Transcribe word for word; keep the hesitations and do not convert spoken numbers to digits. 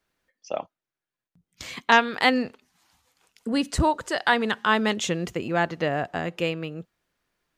So, um, and we've talked. I mean, I mentioned that you added a, a gaming